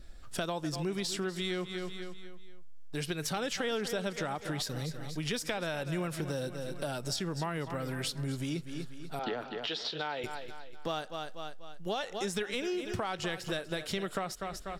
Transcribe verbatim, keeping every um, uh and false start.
We've had all these movies to review. There's been a ton of trailers that have dropped recently. We just got a new one for the uh, the Super Mario Brothers movie uh, yeah, yeah. just tonight. But what is there any project that, that came across